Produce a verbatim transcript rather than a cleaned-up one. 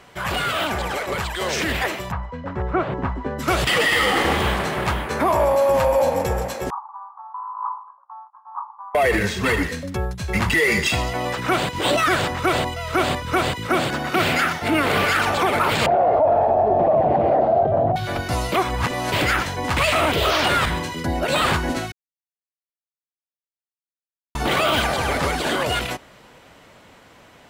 Let's go. Fighters ready. Engage.